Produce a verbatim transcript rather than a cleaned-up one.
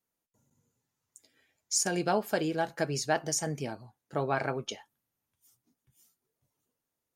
Se li va oferir l'arquebisbat de Santiago, però ho va rebutjar.